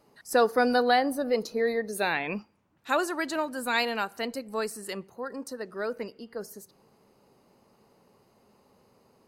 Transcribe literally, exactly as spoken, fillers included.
So from the lens of interior design, how is original design and authentic voices important to the growth and ecosystem?